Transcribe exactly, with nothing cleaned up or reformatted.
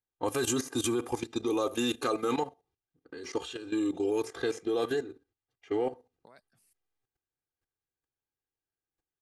En fait, juste, je vais profiter de la vie calmement et sortir du gros stress de la ville. Tu vois? Ouais.